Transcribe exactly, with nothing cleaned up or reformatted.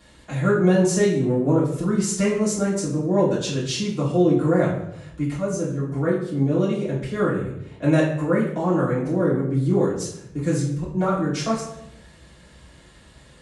I heard men say you were one of three stainless knights of the world that should achieve the Holy Grail because of your great humility and purity, and that great honor and glory would be yours because you put not your trust